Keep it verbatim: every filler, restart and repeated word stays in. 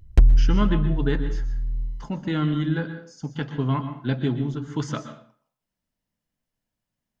Chemin des Bourdettes, trente et un mille cent quatre-vingts La Pérouse-Fossat